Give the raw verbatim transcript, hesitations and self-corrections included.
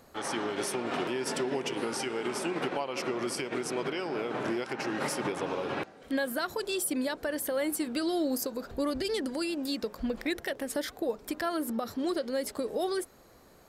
Красивые рисунки. Есть очень красивые рисунки. Парочку уже себе присмотрел, и я хочу их себе забрать. На заході сім'я переселенців Білоусових. У родині двоє діток – Микитка та Сашко. Тікали з Бахмута Донецької області.